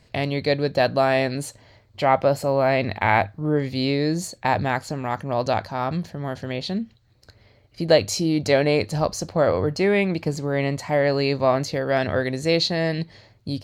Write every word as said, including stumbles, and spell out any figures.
and you're good with deadlines, drop us a line at reviews at maximum rock and roll dot com for more information. If you'd like to donate to help support what we're doing, because we're an entirely volunteer-run organization, you